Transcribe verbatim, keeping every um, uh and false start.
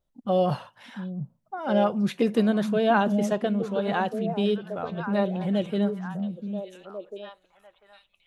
آه، إمم. أنا مشكلتي إن أنا شوية قاعد في سكن وشوية قاعد في البيت، فباتنقل من هنا لهنا، ف